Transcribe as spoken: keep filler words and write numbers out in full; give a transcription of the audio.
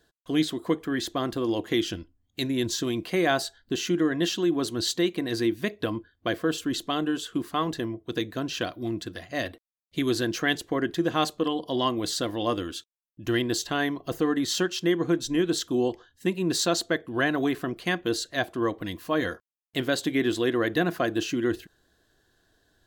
Police were quick to respond to the location. In the ensuing chaos, the shooter initially was mistaken as a victim by first responders who found him with a gunshot wound to the head. He was then transported to the hospital along with several others. During this time, authorities searched neighborhoods near the school, thinking the suspect ran away from campus after opening fire. Investigators later identified the shooter through